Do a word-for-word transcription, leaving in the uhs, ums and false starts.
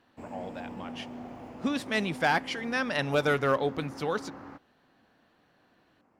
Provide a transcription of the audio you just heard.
all that much. Who's manufacturing them and whether they're open source